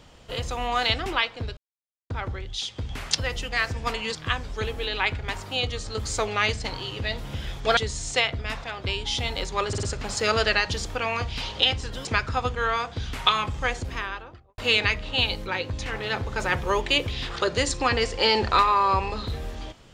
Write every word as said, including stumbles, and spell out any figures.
It's on, and I'm liking the coverage that you guys I'm going to use. I'm really really liking my skin. Just looks so nice and even when I just set my foundation as well as this concealer that I just put on, and to do my CoverGirl um, pressed powder. Okay, and I can't like turn it up because I broke it, but this one is in um